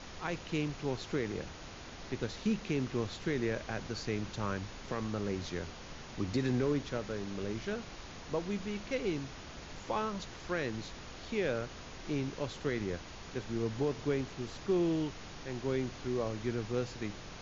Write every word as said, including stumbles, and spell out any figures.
I came to Australia because he came to Australia at the same time from Malaysia. We didn't know each other in Malaysia, but we became fast friends here in Australia because we were both going through school and going through our university